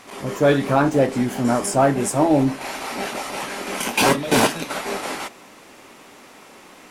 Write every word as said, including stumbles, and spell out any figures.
I tried to contact you from outside this home.